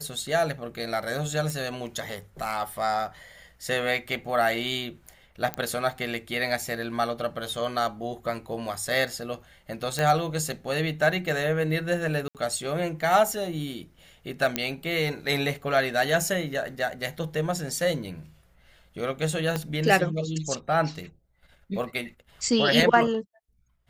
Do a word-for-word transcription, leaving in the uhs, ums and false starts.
sociales, porque en las redes sociales se ven muchas estafas, se ve que por ahí las personas que le quieren hacer el mal a otra persona buscan cómo hacérselo. Entonces algo que se puede evitar y que debe venir desde la educación en casa y, y también que en, en la escolaridad ya, se, ya, ya, ya estos temas se enseñen. Yo creo que eso ya viene Claro, siendo algo importante, porque, sí, por ejemplo, igual.